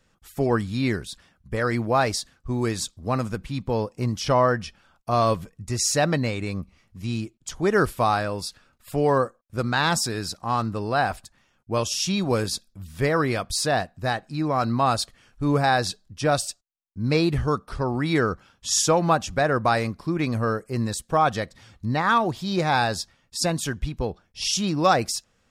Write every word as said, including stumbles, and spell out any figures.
for years. Bari Weiss, who is one of the people in charge of disseminating the Twitter files for the masses on the left, well, she was very upset that Elon Musk, who has just made her career so much better by including her in this project, now he has censored people she likes.